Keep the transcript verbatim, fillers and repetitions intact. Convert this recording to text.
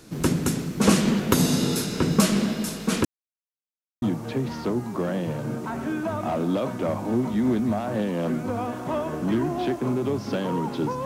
You taste so grand. I love to hold you in my hand. New Chicken Little sandwiches.